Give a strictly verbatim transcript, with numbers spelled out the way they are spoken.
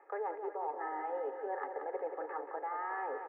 ก็อย่างที่บอกไงเพื่อนอาจจะไม่ได้เป็นคนทำก็ได้